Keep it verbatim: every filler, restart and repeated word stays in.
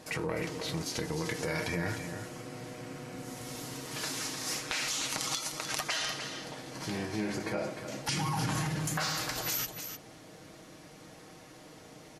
to right. So let's take a look at that here. And here's the cut.